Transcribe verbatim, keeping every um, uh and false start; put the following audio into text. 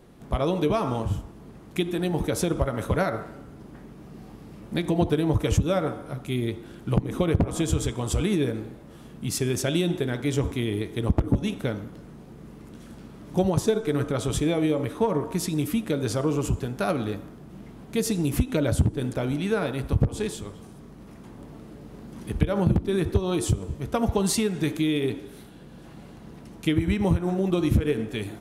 ¿Para dónde vamos? ¿Qué tenemos que hacer para mejorar? ¿Eh? ¿Cómo tenemos que ayudar a que los mejores procesos se consoliden y se desalienten aquellos que, que nos perjudican? ¿Cómo hacer que nuestra sociedad viva mejor? ¿Qué significa el desarrollo sustentable? ¿Qué significa la sustentabilidad en estos procesos? Esperamos de ustedes todo eso. Estamos conscientes que, que vivimos en un mundo diferente.